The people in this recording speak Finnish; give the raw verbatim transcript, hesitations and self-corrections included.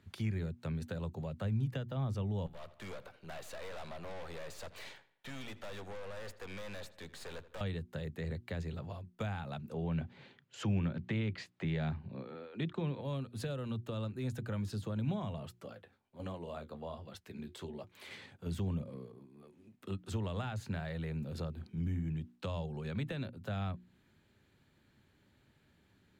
kirjoittamista, elokuvaa tai mitä tahansa luovaa työtä näissä elämän ohjeissa. Tyylitaju voi olla este menestykselle. Taidetta ei tehdä käsillä, vaan päällä on sun tekstiä. Nyt kun on seurannut tuolla Instagramissa sua, niin maalaustaide on ollut aika vahvasti nyt sulla, sun, sulla läsnä, eli sä oot myynyt tauluja. Miten tää